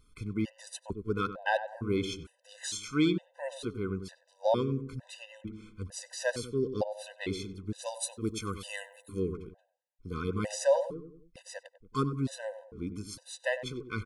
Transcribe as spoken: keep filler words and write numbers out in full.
can be without admiration, the extreme perseverance, long continued and successful observations results of which are here recorded. And I myself accept unreservedly the substantial